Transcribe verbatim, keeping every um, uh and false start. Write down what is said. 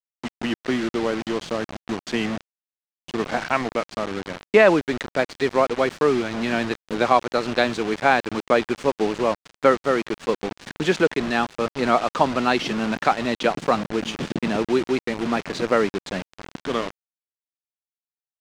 were you pleased with the way that your side, your team, sort of handled that side of the game? Yeah, we've been competitive right the way through, and you know, in the, the half a dozen games that we've had, and we've played good football as well. Very, very good football. We're just looking now for, you know, a combination and a cutting edge up front, which, you know, we, we think will make us a very good team. Good on.